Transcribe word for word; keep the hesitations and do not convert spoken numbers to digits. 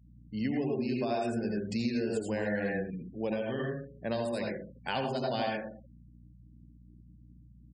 you were Levi's and Adidas wearing whatever. And I was like, I was at my